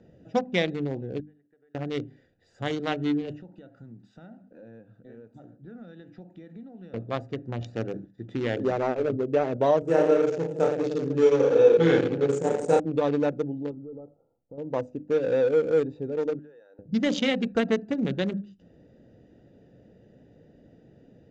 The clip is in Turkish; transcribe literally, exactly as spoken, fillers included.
çok gergin oluyor. Özellikle böyle hani sayılar birbirine çok yakınsa, e, evet. değil mi? Öyle çok gergin oluyor basket maçları, bütün yerler. Yani aynen, yani bazı yerlerde çok sertleşebiliyor, e, evet. sert sert müdahalelerde bulunabiliyorlar. Tamam, baskette e, öyle şeyler olabiliyor yani. Bir de şeye dikkat ettin mi? Benim